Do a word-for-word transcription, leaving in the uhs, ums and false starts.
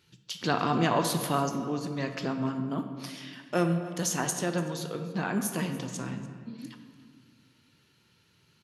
Die klar haben ja auch so Phasen, wo sie mehr klammern, ne? Ähm, das heißt ja, da muss irgend 'ne Angst dahinter sein. Mhm.